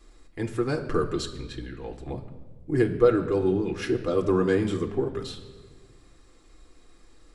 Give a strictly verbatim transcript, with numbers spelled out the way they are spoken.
And for that purpose, continued Ultima, we had better build a little ship out of the remains of the porpoise.